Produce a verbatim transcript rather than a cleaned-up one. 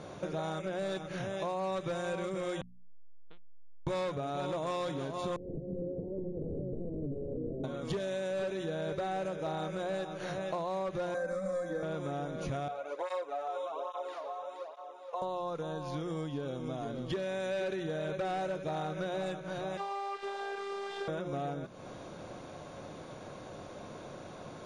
غمت آبروی با بلای تو گریه بر غمت آبروی من کرد آرزوی من گریه بر غمت من